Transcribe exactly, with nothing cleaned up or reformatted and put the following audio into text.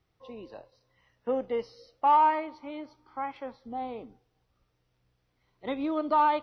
Jesus, who despise his precious name. And if you and I